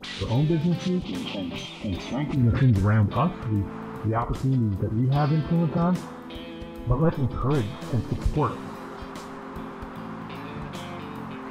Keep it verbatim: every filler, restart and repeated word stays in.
our own businesses and, and strengthen the things around us, the, the opportunities that we have influence on, but let's encourage and support